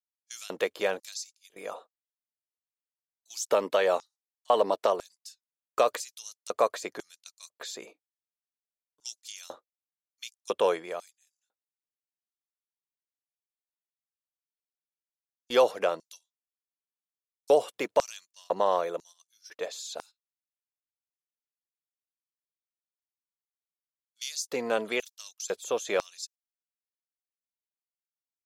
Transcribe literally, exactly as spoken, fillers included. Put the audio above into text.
Hyvän tekijän käsikirja. Kustantaja Alma Talent kaksituhattakaksikymmentäkaksi. Lukija Mikko Toiviainen. Johdanto. Kohti parempaa maailmaa yhdessä. Viestinnän virtaukset sosiaalisen